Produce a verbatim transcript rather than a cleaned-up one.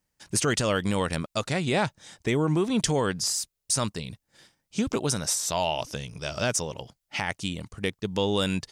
The storyteller ignored him. Okay, yeah, they were moving towards something. He hoped it wasn't a Saw thing, though. That's a little hacky and predictable, and